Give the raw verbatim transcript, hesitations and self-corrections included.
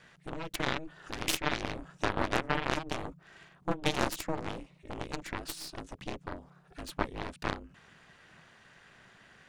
In return, I assure you that whatever I do will be as truly in the interests of the people as what you have done.